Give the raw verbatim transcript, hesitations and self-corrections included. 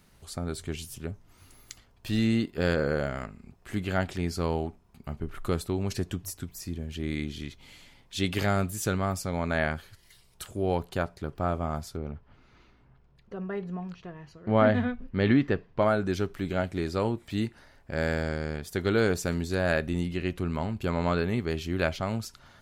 pour cent de ce que je dis là. Puis, euh, plus grand que les autres, un peu plus costaud. Moi, j'étais tout petit, tout petit. Là. J'ai, j'ai, j'ai grandi seulement en secondaire trois quatre, là, pas avant ça. Là. Comme ben du monde, je te rassure. Ouais, mais lui, il était pas mal déjà plus grand que les autres. Puis, euh, ce gars-là s'amusait à dénigrer tout le monde. Puis, à un moment donné, ben, j'ai eu la chance